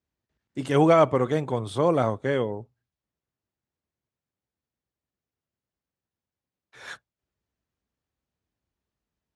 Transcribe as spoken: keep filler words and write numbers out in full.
¿Y qué jugaba? ¿Pero qué? ¿En consolas o qué? O...